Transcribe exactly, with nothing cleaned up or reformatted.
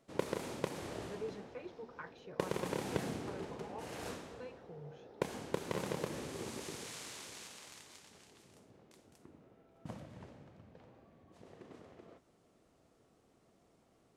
Der is in Facebook-aksje organiseard foar it behâld fan it pleechhûs.